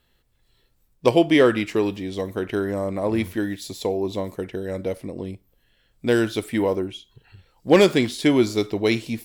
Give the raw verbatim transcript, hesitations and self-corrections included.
The whole B R D trilogy is on Criterion. Ali Furious Soul is on Criterion, definitely. There's a few others. One of the things, too, is that the way he